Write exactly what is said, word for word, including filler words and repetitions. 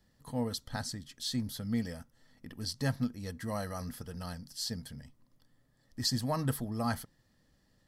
Chorus passage seems familiar. It was definitely a dry run for the Ninth Symphony. This is wonderful life.